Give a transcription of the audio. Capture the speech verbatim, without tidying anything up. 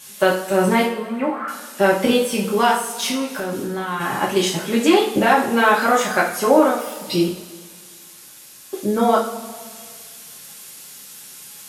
Этот, знаете, нюх, третий глаз, чуйка на отличных людей, да, на хороших актеров. Но